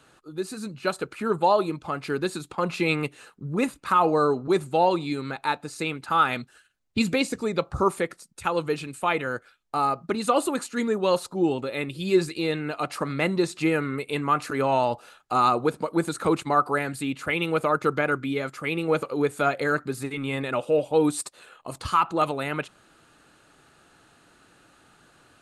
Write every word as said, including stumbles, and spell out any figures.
this isn't just a pure volume puncher. This is punching with power, with volume at the same time. He's basically the perfect television fighter, uh, but he's also extremely well schooled, and he is in a tremendous gym in Montreal uh, with with his coach Mark Ramsey, training with Artur Beterbiev, training with with uh, Eric Bazinian, and a whole host of top level amateurs.